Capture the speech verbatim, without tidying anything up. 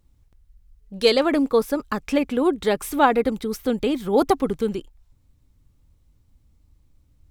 గెలవడం కోసం అథ్లెట్లు డ్రగ్స్ వాడటం చూస్తుంటే రోత పుడుతుంది.